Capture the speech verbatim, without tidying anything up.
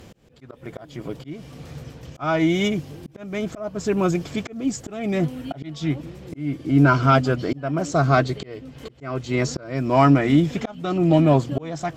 do aplicativo aqui. Aí também falar para essa irmãzinha que fica meio estranho, né? A gente ir, ir na rádio, ainda mais essa rádio que, é, que tem audiência enorme aí, ficar dando nome aos bois, essa